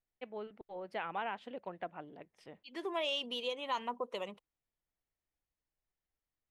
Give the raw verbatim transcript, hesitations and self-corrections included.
বলবো যে আমার আসলে কোনটা ভাল লাগছে। কিন্তু তোমার এই বিরিয়ানি রান্না করতে মানে